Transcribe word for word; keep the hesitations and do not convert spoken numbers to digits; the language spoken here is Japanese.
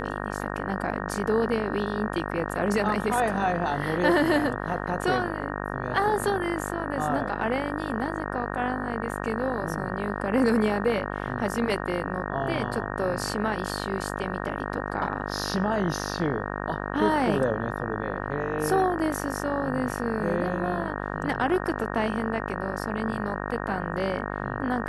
でしたっけ、なんか自動でウィーンっていくやつあるじゃないですか。はいはいはい、乗るやつね、あのた縦そうあそうですそうです、はい、なんかあれになぜかわからないですけど、うん、そのニューカレドニアで初めて乗って、うん、ちょっと島一周してみたりとか。島一周、あ、はい、結構だよねそれで。へそうですそうです。でまあ、ね、歩くと大変だけどそれに乗ってたんで、なんか